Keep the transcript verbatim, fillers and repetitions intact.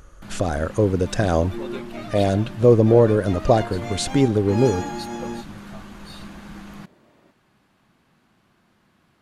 fire over the town, and though the mortar and the placard were speedily removed,